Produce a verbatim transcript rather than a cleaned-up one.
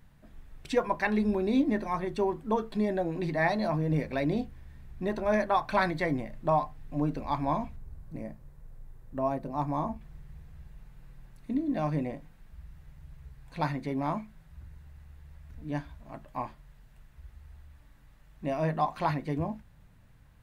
chiếc một căn linh mùi ní nên tao hay cho đôi kia đừng đi đá nữa hiện hiện lại ní nên tao ấy đọ khai này chạy nè đọ mùi từng óc máu nè đòi từng óc máu thế ní nào hiện nè khai này chạy máu nha nè ơi đọ khai này chạy máu